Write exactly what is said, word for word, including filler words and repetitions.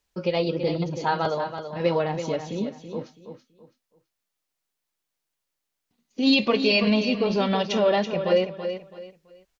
que era ir de lunes a sábado, nueve horas y así. Uf. Sí, porque en México son ocho horas que puedes